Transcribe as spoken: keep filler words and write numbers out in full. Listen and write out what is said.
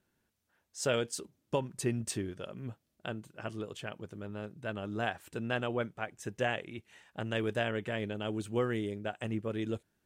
So it's bumped into them and had a little chat with them, and then, then I left. And then I went back today, and they were there again, and I was worrying that anybody looked